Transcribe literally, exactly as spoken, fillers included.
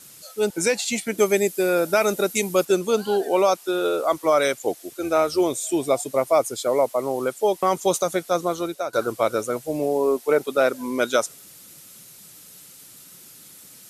În zece cincisprezece minute a venit, dar între timp bătând vântul, a luat amploare focul. Când a ajuns sus la suprafață și au luat panourile foc, am fost afectați majoritatea din partea asta, că fumul, curentul de aer mergea